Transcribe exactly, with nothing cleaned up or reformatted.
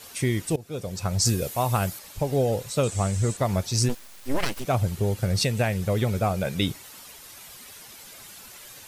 去做各种尝试的，包含透过社团或干嘛，其实你会累积到很多可能现在你都用得到的能力。